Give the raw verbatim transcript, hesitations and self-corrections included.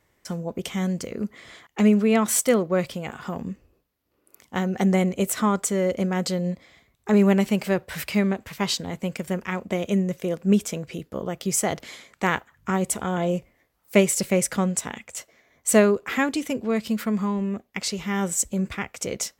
on what we can do. I mean, we are still working at home. Um, and then it's hard to imagine, I mean, when I think of a procurement profession, I think of them out there in the field meeting people, like you said, that eye-to-eye, face-to-face contact. So how do you think working from home actually has impacted